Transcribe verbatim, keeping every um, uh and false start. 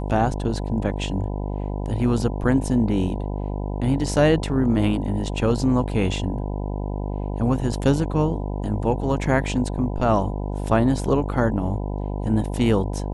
fast to his conviction that he was a prince indeed, and he decided to remain in his chosen location, and with his physical and vocal attractions compel the finest little cardinal in the fields